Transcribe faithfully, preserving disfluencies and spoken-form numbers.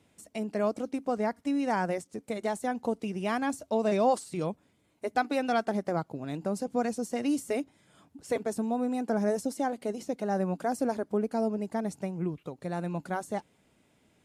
entre otro tipo de actividades que ya sean cotidianas o de ocio, están pidiendo la tarjeta de vacuna. Entonces, por eso se dice, se empezó un movimiento en las redes sociales que dice que la democracia en la República Dominicana está en luto, que la democracia